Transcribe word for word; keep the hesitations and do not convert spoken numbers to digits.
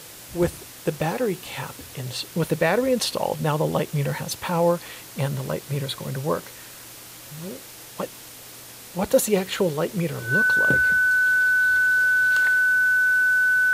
with the battery cap in, with the battery installed, now the light meter has power and the light meter is going to work. What, what does the actual light meter look like?